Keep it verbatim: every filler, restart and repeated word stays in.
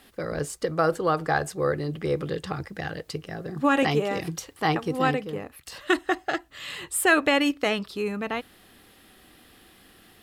for us to both love God's Word and to be able to talk about it together. What a thank gift. You. Thank you. What thank a you. gift. So, Betty, thank you. But I